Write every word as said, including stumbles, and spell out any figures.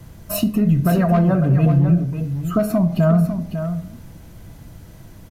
Cité du Palais Royal de Melbourne, soixante-quinze,